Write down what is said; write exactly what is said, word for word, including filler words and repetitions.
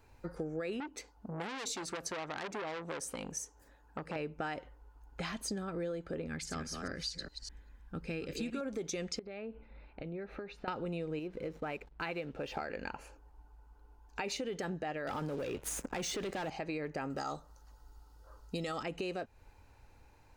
great, no issues whatsoever. I do all of those things. Okay, but that's not really putting ourselves first. Okay, if you go to the gym today and your first thought when you leave is like, I didn't push hard enough. I should have done better on the weights. I should have got a heavier dumbbell. You know, I gave up